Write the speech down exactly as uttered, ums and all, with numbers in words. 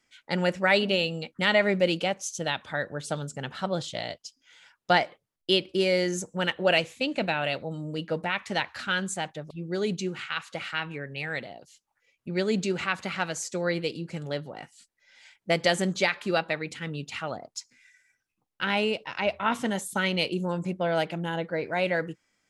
And with writing, not everybody gets to that part where someone's going to publish it, but it is when, what I think about it, when we go back to that concept of you really do have to have your narrative. You really do have to have a story that you can live with, that doesn't jack you up every time you tell it. I, I often assign it, even when people are like, I'm not a great writer,